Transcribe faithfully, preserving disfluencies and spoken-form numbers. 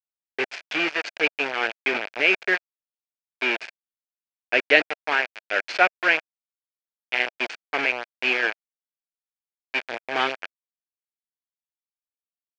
It's Jesus taking on human nature. He's identifying with our suffering, and he's coming near even among us.